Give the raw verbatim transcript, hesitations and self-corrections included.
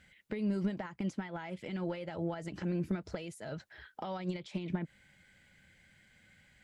bring movement back into my life in a way that wasn't coming from a place of, oh, I need to change my